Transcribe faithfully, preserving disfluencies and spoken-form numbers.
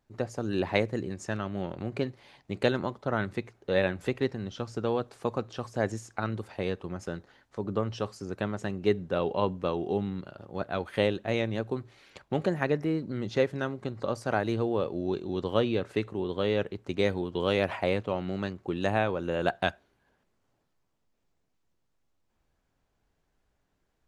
بتحصل لحياة الإنسان عموما. ممكن نتكلم أكتر عن فكرة عن فكرة إن الشخص دوت فقد شخص عزيز عنده في حياته، مثلا فقدان شخص إذا كان مثلا جد أو أب أو أم أو أو خال أيا يكن. ممكن الحاجات دي م- شايف إنها ممكن تأثر عليه هو و- وتغير فكره وتغير اتجاهه وتغير حياته عموما كلها، ولا لأ؟